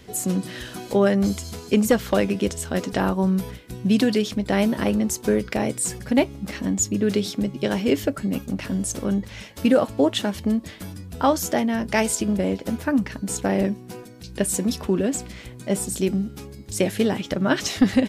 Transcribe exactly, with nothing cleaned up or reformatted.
Und in dieser Folge geht es heute darum, wie du dich mit deinen eigenen Spirit Guides connecten kannst, wie du dich mit ihrer Hilfe connecten kannst und wie du auch Botschaften aus deiner geistigen Welt empfangen kannst, weil das ziemlich cool ist, es das Leben sehr viel leichter macht,